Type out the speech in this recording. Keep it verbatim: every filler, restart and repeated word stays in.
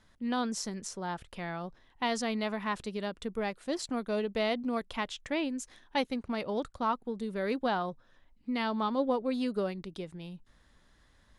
"Nonsense," laughed Carol. "As I never have to get up to breakfast, nor go to bed, nor catch trains, I think my old clock will do very well. Now, Mamma, what were you going to give me?"